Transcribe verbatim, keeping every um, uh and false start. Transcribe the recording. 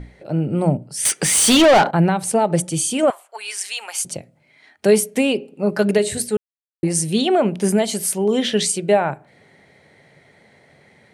Ну, сила, она в слабости, сила в уязвимости. То есть ты, когда чувствуешь уязвимым, ты, значит, слышишь себя.